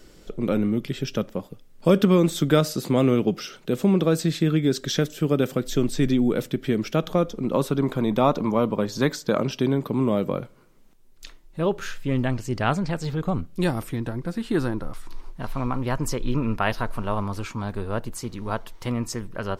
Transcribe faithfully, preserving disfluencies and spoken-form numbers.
und eine mögliche Stadtwache. Heute bei uns zu Gast ist Manuel Rupsch. Der fünfunddreißigjährige ist Geschäftsführer der Fraktion C D U F D P im Stadtrat und außerdem Kandidat im Wahlbereich sechs der anstehenden Kommunalwahl. Herr Rupsch, vielen Dank, dass Sie da sind. Herzlich willkommen. Ja, vielen Dank, dass ich hier sein darf. Ja, fangen wir mal an. Wir hatten es ja eben im Beitrag von Laura Mose schon mal gehört. Die C D U hat tendenziell, also hat